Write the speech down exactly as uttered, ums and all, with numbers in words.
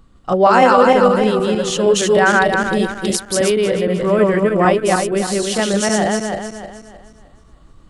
A while ago, he needed shoulder down and displayed an embroidered white Swiss chemise.